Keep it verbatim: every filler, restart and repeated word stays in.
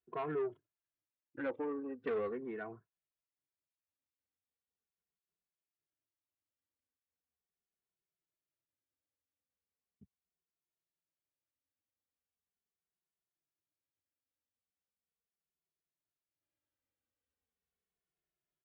Có luôn, nó đâu có chừa cái gì đâu.